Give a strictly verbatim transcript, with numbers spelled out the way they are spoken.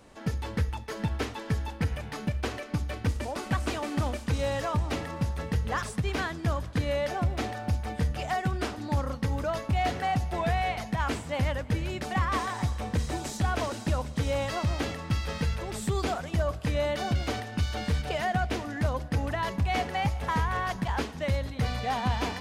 Compasión no quiero, lástima no quiero, quiero un amor duro que me pueda hacer vibrar. Tu sabor yo quiero, tu sudor yo quiero, quiero tu locura que me haga delirar.